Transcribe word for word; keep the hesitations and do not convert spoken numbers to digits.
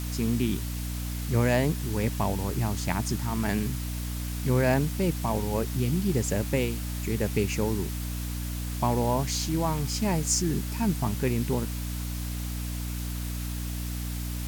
经历。有人以为保罗要辖制他们，有人被保罗严厉的责备，觉得被羞辱。保罗希望下一次探访哥林多